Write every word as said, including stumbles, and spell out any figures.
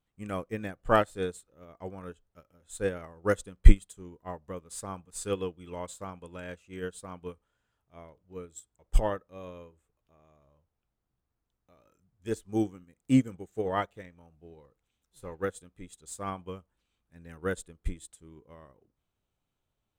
you know, in that process, uh, I want to uh, say uh, rest in peace to our brother Samba Silla. We lost Samba last year. Samba uh, was a part of uh, uh, this movement even before I came on board. So rest in peace to Samba, and then rest in peace to uh,